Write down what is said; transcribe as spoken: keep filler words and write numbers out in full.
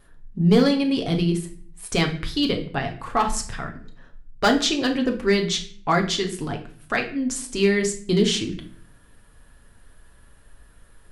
milling in the eddies, stampeded by a cross-current, bunching under the bridge arches like frightened steers in a chute.